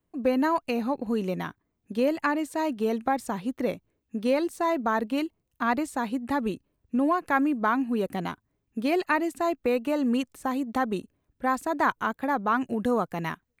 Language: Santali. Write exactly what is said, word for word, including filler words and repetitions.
ᱵᱮᱱᱟᱣ ᱮᱦᱚᱵ ᱦᱩᱭ ᱞᱮᱱᱟ ᱜᱮᱞᱟᱨᱮᱥᱟᱭ ᱜᱮᱞᱵᱟᱨ ᱥᱟᱹᱦᱤᱛ ᱨᱮ, ᱜᱮᱞ ᱥᱟᱭ ᱵᱟᱨᱜᱮᱞ ᱟᱨᱮ ᱥᱟᱹᱦᱤᱛ ᱫᱷᱟᱹᱵᱤᱡ ᱱᱚᱣᱟ ᱠᱟᱹᱢᱤ ᱵᱟᱝ ᱦᱩᱭ ᱟᱠᱟᱱᱟ, ᱜᱮᱞᱟᱨᱮᱥᱟᱭ ᱯᱮᱜᱮᱞ ᱢᱤᱛ ᱥᱟᱹᱦᱤᱛ ᱫᱷᱟᱹᱵᱤᱡ ᱯᱨᱟᱥᱟᱫ ᱟᱜ ᱟᱠᱷᱲᱟ ᱵᱟᱝ ᱩᱰᱷᱟᱹᱣ ᱟᱠᱟᱱᱟ ᱾